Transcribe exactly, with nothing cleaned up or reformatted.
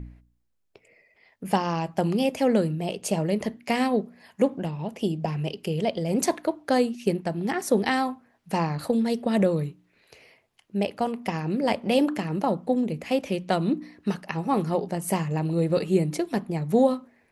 Và Tấm nghe theo lời mẹ trèo lên thật cao. Lúc đó thì bà mẹ kế lại lén chặt gốc cây khiến Tấm ngã xuống ao và không may qua đời. Mẹ con Cám lại đem Cám vào cung để thay thế Tấm, mặc áo hoàng hậu và giả làm người vợ hiền trước mặt nhà vua.